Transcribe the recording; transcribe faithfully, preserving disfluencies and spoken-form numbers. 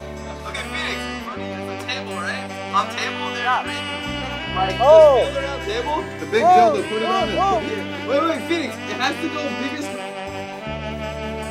Okay, Phoenix, in front of you is a table, right? On table, there's yeah. ring. Like, oh! The spin around table? The big oh, Zelda, put it oh, on it. Oh. Wait, wait, Phoenix, it has to go biggest